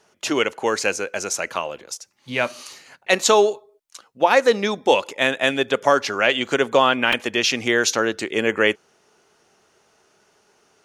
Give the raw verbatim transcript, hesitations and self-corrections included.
to it, of course, as a as a psychologist. Yep. And so why the new book and, and the departure, right? You could have gone ninth edition here, started to integrate